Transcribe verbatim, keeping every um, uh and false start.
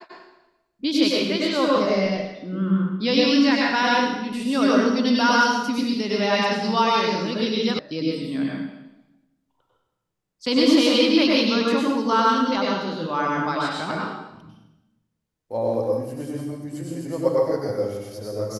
bir şekilde şu e, yayılacak. Ben düşünüyorum. Bugünün bazı tweetleri veya işte duvar yazıları gelecek diye düşünüyorum. Senin sevdiğin peki böyle çok kullandığın bir atasözü var mı başka? Vallahi yüzüme yüzüme yüzüme yüzüme baka kadar mesela